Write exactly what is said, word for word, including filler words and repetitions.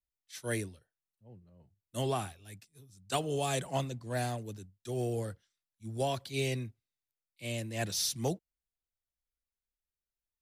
trailer. Oh, no. No lie. Like, it was double wide on the ground with a door. You walk in, and they had a smoke